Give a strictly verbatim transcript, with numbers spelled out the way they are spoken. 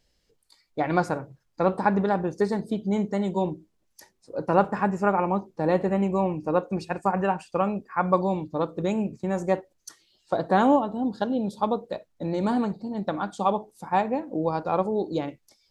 يعني مثلا طلبت حد بيلعب بلاي ستيشن، في اتنين تاني جم. طلبت حد يتفرج على ماتش، ثلاثه تاني جم. طلبت مش عارف واحد يلعب شطرنج، حبه جم. طلبت بينج، في ناس جت. فالتنوع ده مخلي ان صحابك، ان مهما كان انت معاك صحابك في حاجه وهتعرفوا يعني